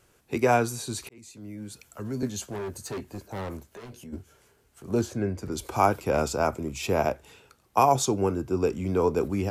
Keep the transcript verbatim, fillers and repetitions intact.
Hey guys, this is Casey Muse. I really just wanted to take this time to thank you for listening to this podcast, Avenue Chat. I also wanted to let you know that we have